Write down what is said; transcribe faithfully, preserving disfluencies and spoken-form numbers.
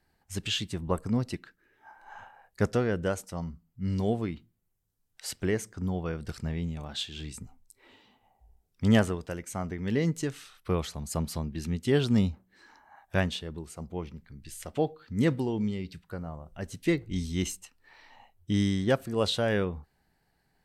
запишите в блокнотик, которое даст вам новый всплеск, новое вдохновение в вашей жизни. Меня зовут Александр Милентьев, в прошлом Самсон Безмятежный. Раньше я был сапожником без сапог, не было у меня YouTube-канала, а теперь и есть. И я приглашаю